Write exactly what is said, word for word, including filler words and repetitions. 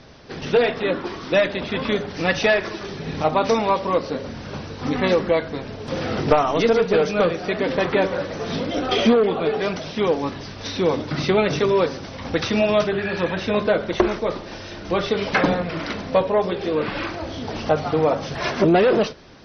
Дайте, дайте чуть-чуть начать, а потом вопросы. Михаил, как вы? Да, вот если скажите, узнали, что... все как хотят, все узнать, прям все, вот, все. С чего началось, почему много бизнесов, почему так, почему кост. В общем, э, попробуйте вот отдуваться. Наверное,